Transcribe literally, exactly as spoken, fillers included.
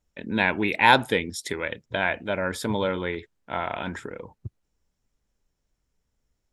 and that we add things to it that that are similarly uh, untrue.